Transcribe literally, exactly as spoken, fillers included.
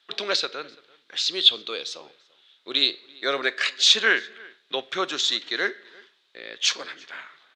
우리 통해서든 열심히 전도해서 우리 여러분의 가치를 높여줄 수 있기를 축원합니다.